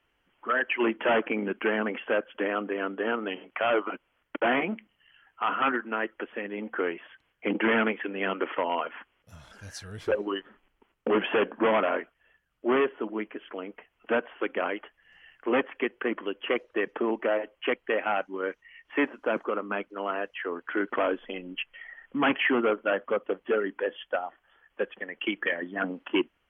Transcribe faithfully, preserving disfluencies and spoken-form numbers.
gradually taking the drowning stats down, down, down, and then COVID, bang, one hundred eight percent increase in drownings in the under five. Oh, that's horrific. So we've, we've said, righto, where's the weakest link? That's the gate. Let's get people to check their pool gate, check their hardware, see that they've got a Magna latch or a true close hinge, make sure that they've got the very best stuff that's going to keep our young kid